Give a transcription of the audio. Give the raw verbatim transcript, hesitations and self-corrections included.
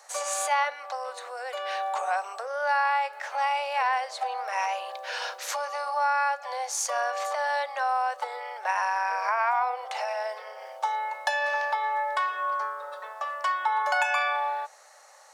Disassembled would crumble like clay as we made for the wildness of the northern mountains.